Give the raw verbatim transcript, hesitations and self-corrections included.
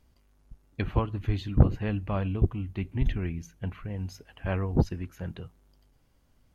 A further vigil was held by local dignitaries and friends at Harrow Civic Centre.